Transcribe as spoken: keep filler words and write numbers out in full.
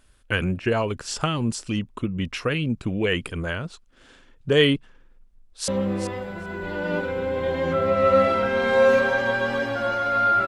angelic sound sleep could be trained to waken us, they